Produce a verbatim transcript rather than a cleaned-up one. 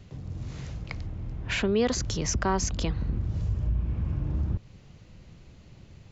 шумерские сказки